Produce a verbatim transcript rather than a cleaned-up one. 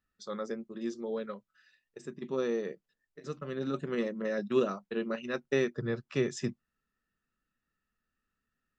personas en turismo, bueno, este tipo de, eso también es lo que me, me ayuda, pero imagínate tener que, si